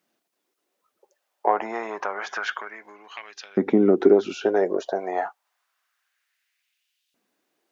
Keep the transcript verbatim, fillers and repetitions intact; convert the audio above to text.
Horiei eta beste askori burujabetzarekin lotura zuzena ikusten die.